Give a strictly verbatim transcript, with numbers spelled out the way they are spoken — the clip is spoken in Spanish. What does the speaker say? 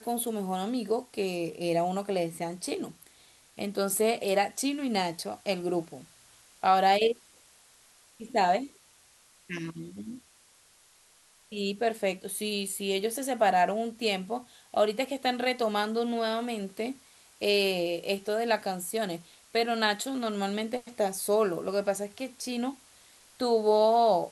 con su mejor amigo, que era uno que le decían Chino. Entonces era Chino y Nacho el grupo. Ahora es, ¿sabes? Ah. Sí, perfecto. Sí, sí, ellos se separaron un tiempo. Ahorita es que están retomando nuevamente eh, esto de las canciones. Pero Nacho normalmente está solo. Lo que pasa es que Chino tuvo